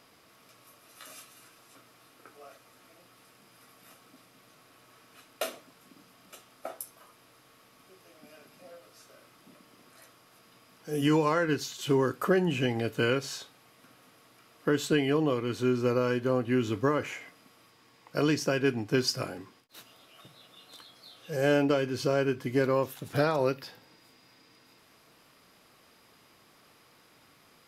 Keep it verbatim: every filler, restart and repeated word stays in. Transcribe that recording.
You artists who are cringing at this, first thing you'll notice is that I don't use a brush. At least I didn't this time. And I decided to get off the palette